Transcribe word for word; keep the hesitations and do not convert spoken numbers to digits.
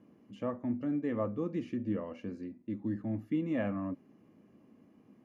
Già comprendeva dodici diocesi, i cui confini erano